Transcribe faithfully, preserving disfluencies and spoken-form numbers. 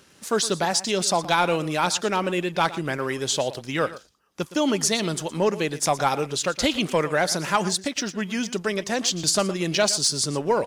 for Sebastião Salgado in the Oscar-nominated documentary The Salt of the Earth. The film examines what motivated Salgado to start taking photographs and how his pictures were used to bring attention to some of the injustices in the world.